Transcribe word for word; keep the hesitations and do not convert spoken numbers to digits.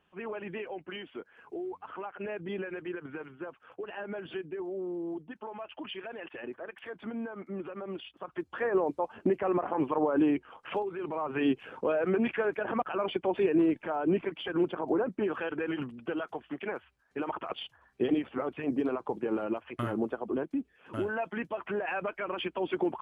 والديه اون بليس واخلاق نبيله نبيله بزاف بزاف والعمل الجدي والدبلومات كلشي غني على التعريف. انا كنت كنتمنى زعما صافي تري لونطون ملي كان المرحوم زروالي فوزي البرازي ملي كنحماق على رشيد طوسي يعني ملي كنكتشف المنتخب الاولمبي الخير ديالي بدا لاكوب في مكناس الا ما قطعتش يعني في سبعة وتسعين دينا لاكوب ديال لافريك المنتخب الاولمبي ولا بليبارت اللعابه كان رشيد طوسي يكون